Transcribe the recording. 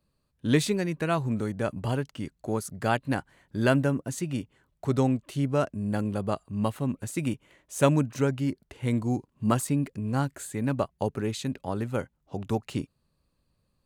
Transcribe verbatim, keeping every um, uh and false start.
ꯂꯤꯁꯤꯡ ꯑꯅꯤ ꯇꯔꯥꯍꯨꯝꯗꯣꯏꯗ ꯚꯥꯔꯠꯀꯤ ꯀꯣꯁꯠ ꯒꯥꯔꯗꯅ ꯂꯝꯗꯝ ꯑꯁꯤꯒꯤ ꯈꯨꯗꯣꯡꯊꯤꯕ ꯅꯪꯂꯕ ꯃꯐꯝ ꯑꯁꯤꯒꯤ ꯁꯃꯨꯗ꯭ꯔꯒꯤ ꯊꯦꯡꯒꯨ ꯃꯁꯤꯡ ꯉꯥꯛ ꯁꯦꯟꯅꯕ ꯑꯣꯄꯔꯦꯁꯟ ꯑꯣꯂꯤꯚꯔ ꯍꯧꯗꯣꯛꯈꯤ꯫